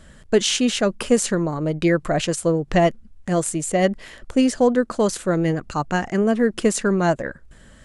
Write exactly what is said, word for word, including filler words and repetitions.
"But she shall kiss her mamma, dear precious little pet," Elsie said. "Please hold her close for a minute, Papa, and let her kiss her mother."